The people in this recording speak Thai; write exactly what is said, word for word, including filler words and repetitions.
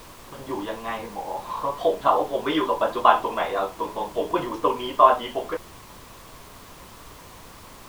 มันอยู่ยังไงหมอผมถามว่าผมไม่อยู่กับปัจจุบันตรงไหนอะตรงๆผมก็อยู่ตรงนี้ตอนนี้ผมก็